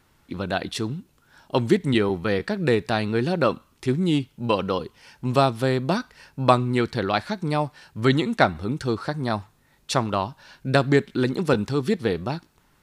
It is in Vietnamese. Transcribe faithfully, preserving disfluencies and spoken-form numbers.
và đại chúng. Ông viết nhiều về các đề tài người lao động, thiếu nhi, bộ đội và về Bác bằng nhiều thể loại khác nhau với những cảm hứng thơ khác nhau. Trong đó, đặc biệt là những vần thơ viết về Bác.